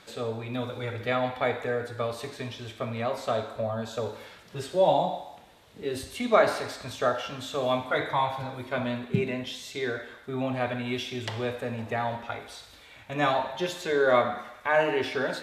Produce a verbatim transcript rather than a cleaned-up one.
So we know that we have a downpipe there. It's about six inches from the outside corner. So this wall is two by six construction. So I'm quite confident we come in eight inches here. We won't have any issues with any downpipes. And now, just for um, added assurance,